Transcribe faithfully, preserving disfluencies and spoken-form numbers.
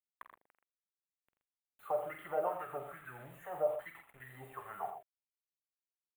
sont l'équivalent de non plus de mille cinq cents articles publiés sur le an.